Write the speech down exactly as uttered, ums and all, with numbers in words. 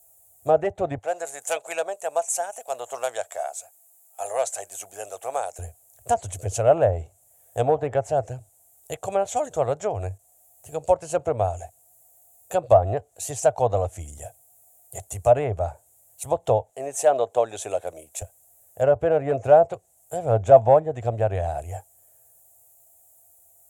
Mi ha detto di prenderti tranquillamente a mazzate quando tornavi a casa. Allora stai disubbidendo a tua madre. Tanto ci penserà lei. È molto incazzata? E come al solito ha ragione. Ti comporti sempre male. Campagna si staccò dalla figlia. E ti pareva? Sbottò iniziando a togliersi la camicia. Era appena rientrato e aveva già voglia di cambiare aria.